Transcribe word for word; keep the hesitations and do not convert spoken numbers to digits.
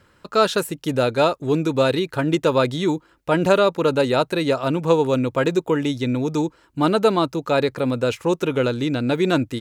ಅವಕಾಶ ಸಿಕ್ಕಿದಾಗ ಒಂದು ಬಾರಿ ಖಂಡಿತವಾಗಿಯೂ ಪಂಢರಾಪುರದ ಯಾತ್ರೆಯ ಅನುಭವವನ್ನು ಪಡೆದುಕೊಳ್ಳಿ ಎನ್ನುವುದು ಮನದ ಮಾತು ಕಾರ್ಯಕ್ರಮದ ಶ್ರೋತೃಗಳಲ್ಲಿ ನನ್ನ ವಿನಂತಿ.